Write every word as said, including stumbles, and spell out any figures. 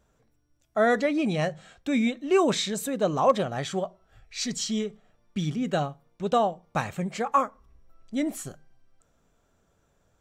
而这一年对于六十岁的老者来说，是其比例的不到百分之二。因此，